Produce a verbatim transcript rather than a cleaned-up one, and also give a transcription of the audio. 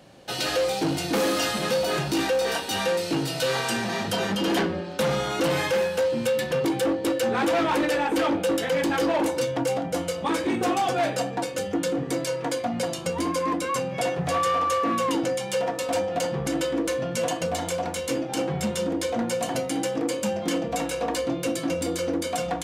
La nueva generación en el tambor. Marquito López.